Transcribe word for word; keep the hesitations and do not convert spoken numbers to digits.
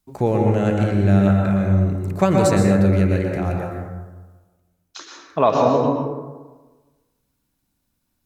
con il um, quando sei andato via dall'Italia? Allora, sono